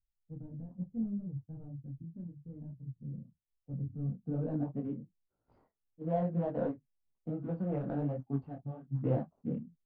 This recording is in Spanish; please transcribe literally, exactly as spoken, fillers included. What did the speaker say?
De verdad, es que no me gustaba, o sea, simplemente era porque por eso problemas de vida. Y ya el día de hoy, incluso mi hermana me escucha todos los días, sí,